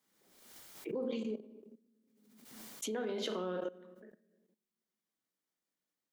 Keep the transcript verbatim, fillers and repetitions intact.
C'est obligé. Sinon, bien sûr, euh,